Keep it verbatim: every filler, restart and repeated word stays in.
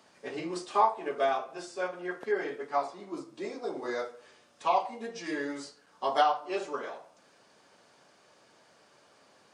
And he was talking about this seven-year period because he was dealing with talking to Jews about Israel.